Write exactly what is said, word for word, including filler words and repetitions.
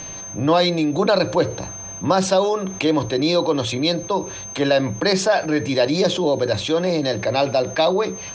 No hay ninguna respuesta, más aún que hemos tenido conocimiento que la empresa retiraría sus operaciones en el canal de Alcagüe